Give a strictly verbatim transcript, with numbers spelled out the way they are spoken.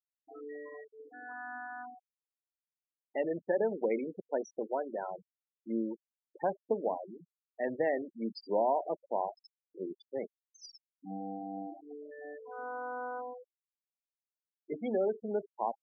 And instead of waiting to place the one down, you press the one, and then you draw across three strings. If you notice from the top